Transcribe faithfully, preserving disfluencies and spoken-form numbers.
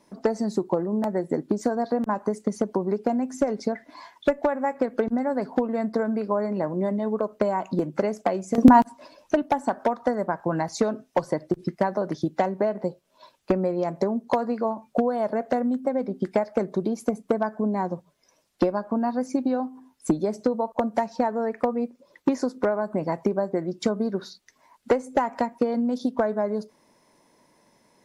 En su columna Desde el piso de remates, que se publica en Excelsior, recuerda que el primero de julio entró en vigor en la Unión Europea y en tres países más el pasaporte de vacunación o certificado digital verde, que mediante un código cu erre permite verificar que el turista esté vacunado, qué vacuna recibió, si ya estuvo contagiado de COVID y sus pruebas negativas de dicho virus. Destaca que en México hay varios